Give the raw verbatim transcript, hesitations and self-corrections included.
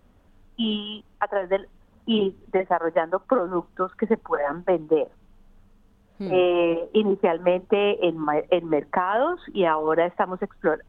y a través del y desarrollando productos que se puedan vender. Hmm. Eh, inicialmente en, en mercados y ahora estamos explor-